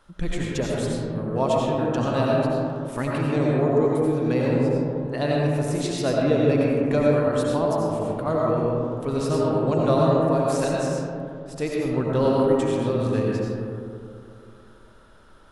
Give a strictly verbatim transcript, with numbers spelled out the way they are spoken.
Who pictures Jefferson, or Washington, or John Adams franking their wardrobes through the mails, and adding the facetious idea of making the government responsible for the cargo for the sum of one dollar and five cents? Statesmen were dull creatures in those days.